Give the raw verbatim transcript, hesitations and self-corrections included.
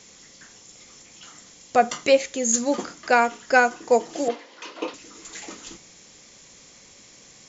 попевки звук ка ка ко ку